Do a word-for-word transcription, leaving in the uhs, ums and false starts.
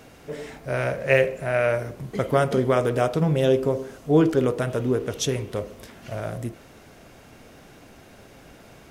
eh, è, eh, per quanto riguarda il dato numerico, oltre l'ottantadue per cento eh, di